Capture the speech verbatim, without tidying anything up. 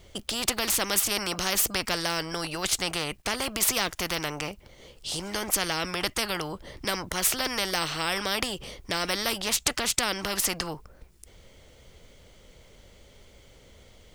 ಈ ಕೀಟಗಳ ಸಮಸ್ಯೆ ನಿಭಾಯಿಸ್ಬೇಕಲ್ಲ ಅನ್ನೋ ಯೋಚನೆಗೆ ತಲೆ ಬಿಸಿ ಆಗ್ತಿದೆ ನನಗೆ. ಹಿಂದೊಂದ್ಸಲ ಮಿಡತೆಗಳು ನಮ್ಮ ಫಸಲನ್ನೆಲ್ಲ ಹಾಳು ಮಾಡಿ ನಾವೆಲ್ಲ ಎಷ್ಟು ಕಷ್ಟ ಅನುಭವಿಸಿದ್ವು.